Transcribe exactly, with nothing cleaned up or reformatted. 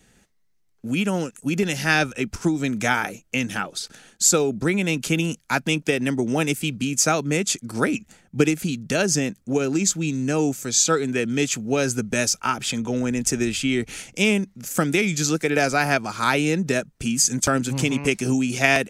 we don't we didn't have a proven guy in-house. So bringing in Kenny, I think that, number one, if he beats out Mitch, great. But if he doesn't, well, at least we know for certain that Mitch was the best option going into this year. And from there, you just look at it as I have a high-end depth piece in terms of mm-hmm. Kenny Pickett, who he had